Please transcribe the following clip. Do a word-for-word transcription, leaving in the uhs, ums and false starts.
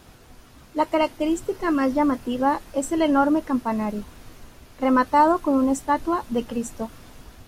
La característica más llamativa es el enorme campanario, rematado con una estatua de Cristo.